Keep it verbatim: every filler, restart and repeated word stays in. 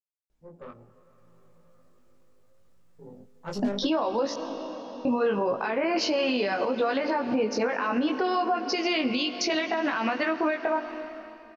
কি অবস্থা, কি বলবো, আরে সেই আহ, ও জলে ঝাঁপ দিয়েছে। এবার আমি তো ভাবছি যে রিক ছেলেটা না আমাদেরও খুব একটা ভা-